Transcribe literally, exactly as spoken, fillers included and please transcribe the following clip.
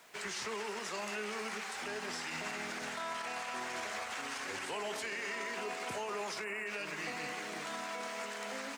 Quelque chose en nous de Tennessee, cette volonté de prolonger la nuit.